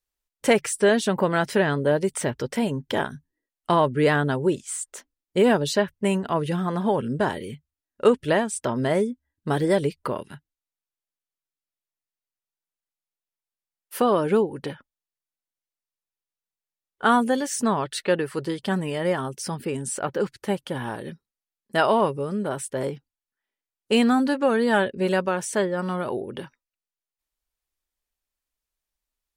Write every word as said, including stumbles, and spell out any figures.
Texter som kommer att förändra ditt sätt att tänka av Brianna Wiest. I översättning av Johanna Holmberg. Uppläst av mig, Maria Lyckov. Förord. Alldeles snart ska du få dyka ner i allt som finns att upptäcka här. Jag avundas dig. Innan du börjar vill jag bara säga några ord.